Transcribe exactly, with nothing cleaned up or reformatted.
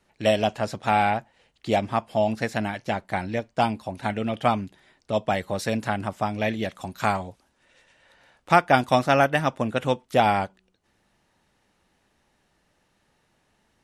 และรัฐสภาเกียมรับรองชัยชนะจากการเลือกตั้งของท่านโดนัลด์ทรัมป์ต่อไปขอเชิญท่านรับฟังรายละเอียดของข่าวภาคกลางของสหรัฐได้รับผลกระทบจาก